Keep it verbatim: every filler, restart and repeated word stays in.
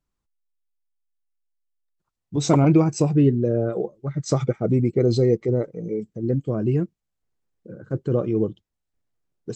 بص، انا عندي واحد صاحبي ال- واحد صاحبي حبيبي كده زيك كده، آه، كلمته عليها. آه، خدت رايه برضه.